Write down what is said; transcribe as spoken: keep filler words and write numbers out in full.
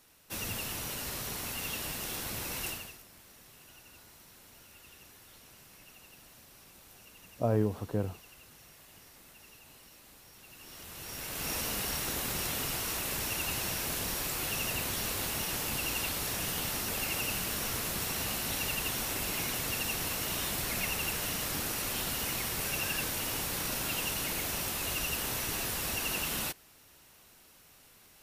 ايوه فاكرها.